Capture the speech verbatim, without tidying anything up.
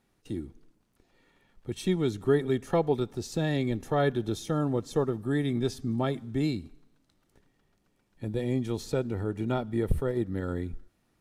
But she was greatly troubled at the saying and tried to discern what sort of greeting this might be. And the angel said to her, "Do not be afraid, Mary,